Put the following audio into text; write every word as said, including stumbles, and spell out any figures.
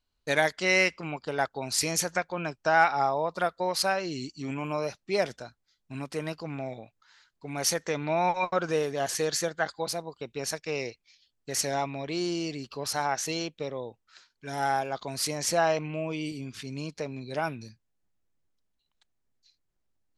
¿Será que como que la conciencia está conectada a otra cosa y, y uno no despierta? Uno tiene como, como ese temor de, de hacer ciertas cosas porque piensa que, que se va a morir y cosas así, pero la, la conciencia es muy infinita y muy grande.